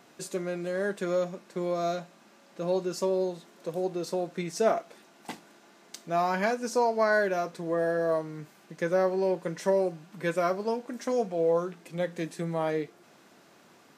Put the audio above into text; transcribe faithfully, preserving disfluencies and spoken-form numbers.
system in there to uh, to uh, to hold this whole to hold this whole piece up. Now I had this all wired out to where um because I have a little control because I have a little control board connected to my